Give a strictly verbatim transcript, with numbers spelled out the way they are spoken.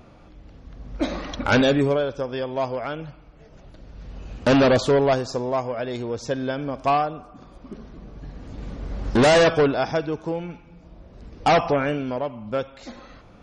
عن أبي هريرة رضي الله عنه أن رسول الله صلى الله عليه وسلم قال: لا يقل أحدكم أطعم ربك